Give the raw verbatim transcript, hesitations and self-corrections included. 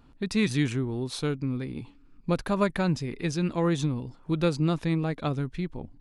It is usual, certainly, but Cavalcanti is an original who does nothing like other people.